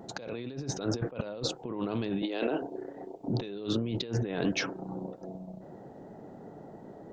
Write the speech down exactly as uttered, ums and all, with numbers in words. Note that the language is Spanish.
Los carriles están separados por una mediana de dos millas de ancho.